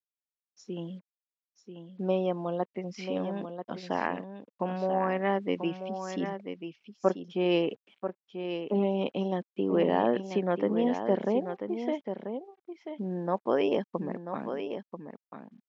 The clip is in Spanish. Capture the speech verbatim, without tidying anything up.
Sí, sí, me llamó la me atención, llamó la o sea, atención, o cómo sea, era de cómo difícil, era de difícil, porque porque eh, en la eh, antigüedad, en la si no tenías antigüedad, si terreno, no tenías dice, terreno, dice, no podías comer no pan. podías comer pan.